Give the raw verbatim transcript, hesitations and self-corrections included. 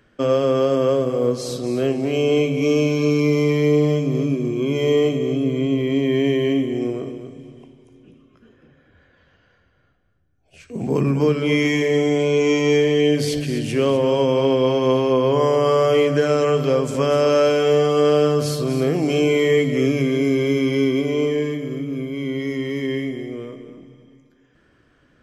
چو بلبلیست که جای در قفس نمیگیرد